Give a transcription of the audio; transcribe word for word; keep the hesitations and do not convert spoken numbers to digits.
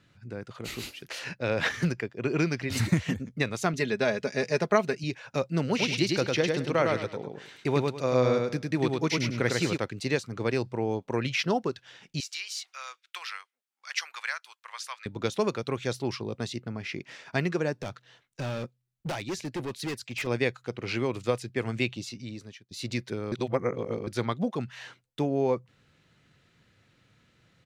Да, это хорошо звучит. Э, ну, как ры- рынок религии. Не, на самом деле, да, это, э, это правда. И, э, ну, мощь здесь как часть антуража готова. И вот э, ты, ты, ты вот очень красиво, так интересно говорил про, про личный опыт. И здесь э, тоже, о чем говорят вот православные богословы, которых я слушал относительно мощей. Они говорят так. Э, Да, если ты вот светский человек, который живет в двадцать первом веке и, и, значит, сидит э, за макбуком, то